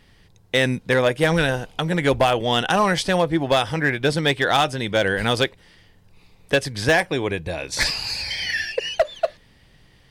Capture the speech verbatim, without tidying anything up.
And they're like, yeah, I'm gonna I'm gonna go buy one. I don't understand why people buy one hundred. It doesn't make your odds any better. And I was like, that's exactly what it does.